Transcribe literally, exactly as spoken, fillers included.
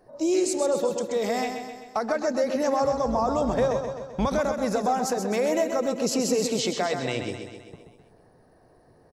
तीस वर्ष हो चुके हैं, अगर जो देखने वालों को मालूम है मगर अपनी जबान से मैंने कभी किसी से इसकी शिकायत नहीं की।